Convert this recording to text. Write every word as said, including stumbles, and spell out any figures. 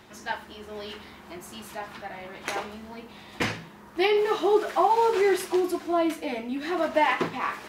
stuff easily and see stuff that I write down easily. Then hold all of your school supplies in. You have a backpack.